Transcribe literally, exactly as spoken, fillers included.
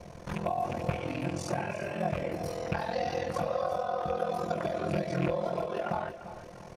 Falling Saturday.